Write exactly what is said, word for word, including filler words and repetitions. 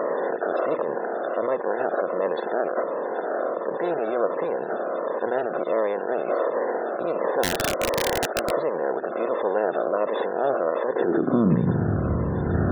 I was thinking I might perhaps have managed better. But being a European, a man of the Aryan race, being French, and sitting there with the beautiful Lana lavishing all her affection upon me,